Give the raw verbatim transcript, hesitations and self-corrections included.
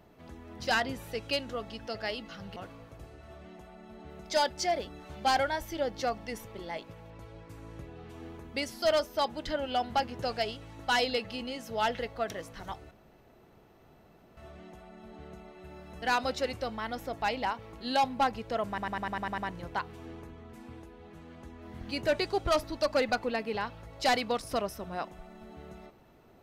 चारि second row गीत गाई भांगे चर्चा रे वाराणसी जगदीश पिल्लाई विश्वर सबुठारु लंबा गीत गाई पाइले गिनीज वर्ल्ड रेकर्ड रे स्थान। रामचरित मानस पाइला लंबा गीतर मान्यता। गीतटी को प्रस्तुत करने को लगिला चारि वर्षर समय।